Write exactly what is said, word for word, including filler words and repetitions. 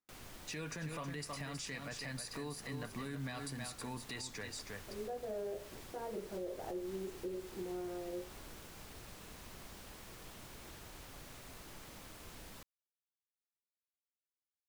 Children from this township attend schools in the Blue Mountain School District. Another styling palette that I use is my